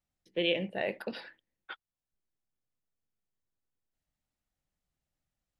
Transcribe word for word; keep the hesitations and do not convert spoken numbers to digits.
esperienza, ecco.